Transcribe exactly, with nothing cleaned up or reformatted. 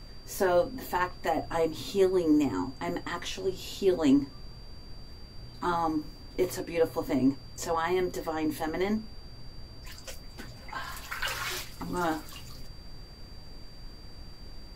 So the fact that I'm healing now, I'm actually healing, um, it's a beautiful thing. So I am Divine Feminine. I'm gonna